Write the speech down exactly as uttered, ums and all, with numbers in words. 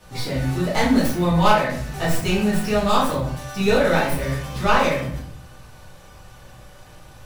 With endless warm water, a stainless steel nozzle, deodorizer, dryer,